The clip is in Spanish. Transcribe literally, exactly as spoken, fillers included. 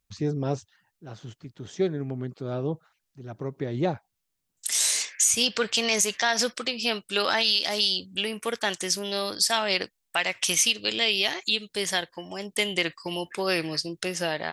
si es más la sustitución en un momento dado de la propia I A. Sí, porque en ese caso, por ejemplo, ahí, ahí lo importante es uno saber para qué sirve la I A y empezar como a entender cómo podemos empezar a,